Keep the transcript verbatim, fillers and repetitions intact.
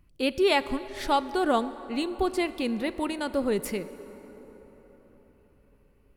এটি এখন শব্দরং রিম্পোচের কেন্দ্রে পরিণত হয়েছে।